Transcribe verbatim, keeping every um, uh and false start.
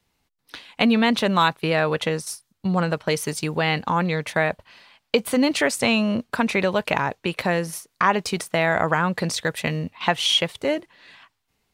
And you mentioned Latvia, which is one of the places you went on your trip. It's an interesting country to look at because attitudes there around conscription have shifted.